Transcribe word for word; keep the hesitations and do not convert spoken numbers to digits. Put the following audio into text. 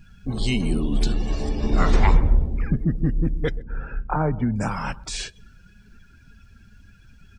Yield. I do not.